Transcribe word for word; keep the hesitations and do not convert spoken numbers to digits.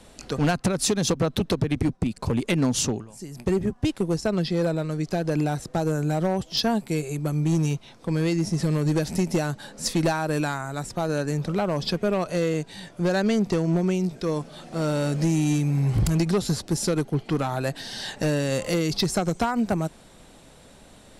Un'attrazione soprattutto per i più piccoli e non solo. Sì, per i più piccoli quest'anno c'era la novità della spada della roccia, che i bambini, come vedi, si sono divertiti a sfilare la, la spada da dentro la roccia, però è veramente un momento eh, di, di grosso spessore culturale eh, e c'è stata tanta ma